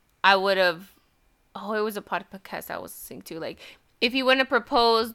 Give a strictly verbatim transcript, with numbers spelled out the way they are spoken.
I would have, oh, it was a podcast I was listening to. Like, if he wouldn't have proposed